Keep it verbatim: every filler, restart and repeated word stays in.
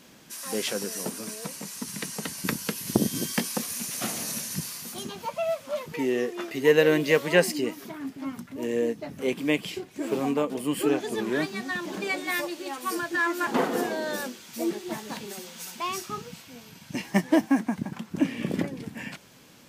beş adet oldu. Pideleri önce yapacağız ki e, ekmek fırında uzun süre duruyor.